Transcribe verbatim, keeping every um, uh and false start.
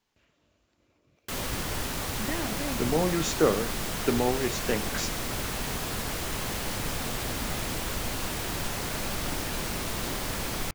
The more you stir, the more it stinks.